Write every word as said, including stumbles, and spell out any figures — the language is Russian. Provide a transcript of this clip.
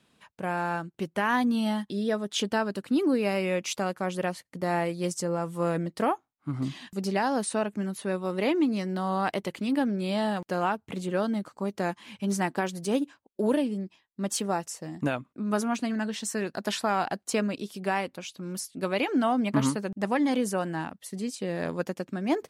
про питание. И я вот читала эту книгу, я ее читала каждый раз, когда ездила в метро. Угу. Выделяла сорок минут своего времени, но эта книга мне дала определенный какой-то, я не знаю, каждый день уровень мотивации. Да. Возможно, я немного сейчас отошла от темы икигай, то, что мы говорим, но мне кажется, угу. это довольно резонно обсудить вот этот момент.